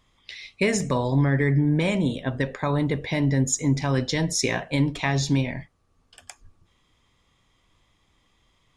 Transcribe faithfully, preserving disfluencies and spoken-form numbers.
Hizbul murdered many of the pro-independence intelligentsia in Kashmir.